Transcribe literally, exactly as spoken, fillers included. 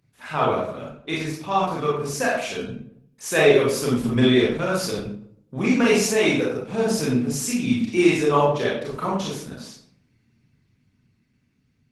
However, it is part of a perception, say of some familiar person. We may say that the person perceived is an object of consciousness.